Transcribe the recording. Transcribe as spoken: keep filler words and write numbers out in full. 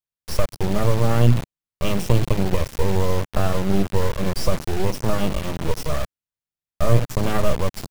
sucks with another line, and same thing with this, it will uh, remove or, and it sucks with this line and this line. Alright, so now that looks